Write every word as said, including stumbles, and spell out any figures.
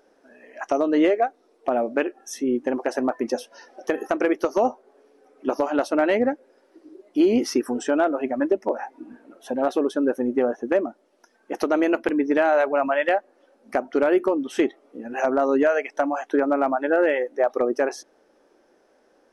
eh, hasta dónde llega para ver si tenemos que hacer más pinchazos. Están previstos dos, los dos en la zona negra, y si funciona, lógicamente, pues será la solución definitiva de este tema. Esto también nos permitirá, de alguna manera, capturar y conducir. Ya les he hablado ya de que estamos estudiando la manera de, de aprovechar ese